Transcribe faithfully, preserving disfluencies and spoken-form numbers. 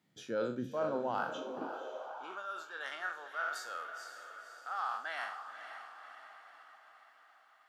show. It'll be fun to watch. Even those did a handful of episodes. Oh, man.